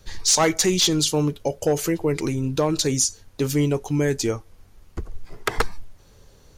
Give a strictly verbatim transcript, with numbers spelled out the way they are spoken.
Citations from it occur frequently in Dante's "Divina Commedia".